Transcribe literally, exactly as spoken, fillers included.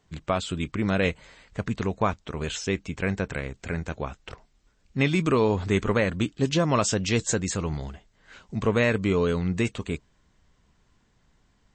Il passo di Prima Re, capitolo quattro, versetti trentatré e trentaquattro. Nel libro dei Proverbi leggiamo la saggezza di Salomone. Un proverbio è un detto che